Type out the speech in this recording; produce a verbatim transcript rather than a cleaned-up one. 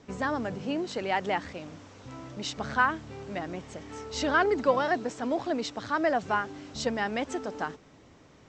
מיזם המדהים של יד לאחים. משפחה מאמצת. שירן מתגוררת בסמוך למשפחה מלווה שמאמצת אותה.